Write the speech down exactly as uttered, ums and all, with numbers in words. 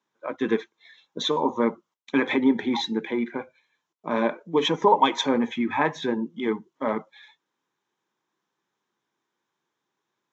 I did a, a sort of a, an opinion piece in the paper, uh, which I thought might turn a few heads, and you know, uh,